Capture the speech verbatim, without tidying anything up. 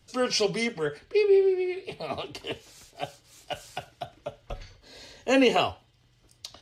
spiritual beeper. Beep, beep, beep, beep. Okay. Anyhow,